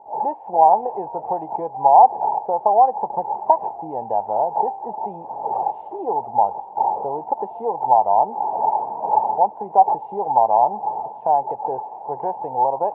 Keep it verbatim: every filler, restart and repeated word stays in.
This one is a pretty good mod. So if I wanted to protect the Endeavor, this is the shield mod. So we put the shield mod on. Once we got the shield mod on, let's try and get this, we're drifting a little bit.